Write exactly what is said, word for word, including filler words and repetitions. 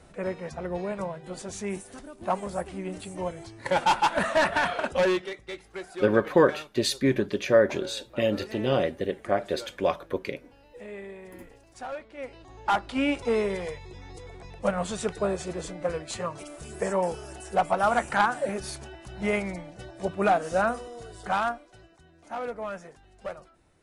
espere que es algo bueno, entonces sí, estamos aquí bien chingones. The report disputed the charges and denied that it practiced block booking. Eh, ¿Sabe que aquí, eh, bueno, no sé si se puede decir eso en televisión, pero la palabra K es bien popular, ¿verdad? K, ¿sabe lo que van a decir? Bueno,